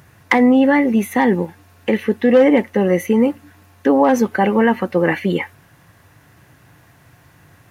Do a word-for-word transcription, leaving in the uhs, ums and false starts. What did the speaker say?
Aníbal Di Salvo, el futuro director de cine, tuvo a su cargo la fotografía.